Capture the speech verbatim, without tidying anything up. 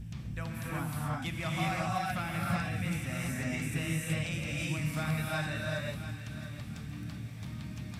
Don't front, give your heart and find it, find it, midday, midday, midday, when you find it, find it.